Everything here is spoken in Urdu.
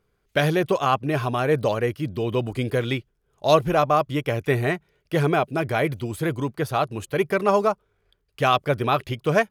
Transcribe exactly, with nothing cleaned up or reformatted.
پہلے تو آپ نے ہمارے دورے کی دو دو بکنگ کر لی اور پھر اب آپ یہ کہتے ہیں کہ ہمیں اپنا گائیڈ دوسرے گروپ کے ساتھ مشترک کرنا ہوگا۔ کیا آپ کا دماغ ٹھیک تو ہے؟